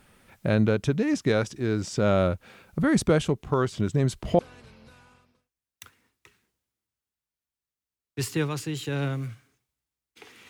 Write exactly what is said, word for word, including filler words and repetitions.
And uh, today's guest is uh, a very special person. His name is Paul. Wisst ihr, was ich, äh,